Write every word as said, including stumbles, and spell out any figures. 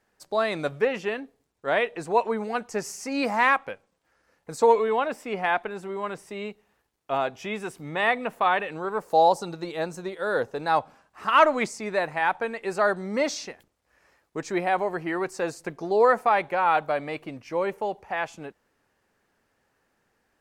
Explain the vision, right, is what we want to see happen. And so what we want to see happen is we want to see uh, Jesus magnified in River Falls into the ends of the earth. And now, how do we see that happen is our mission, which we have over here, which says to glorify God by making joyful, passionate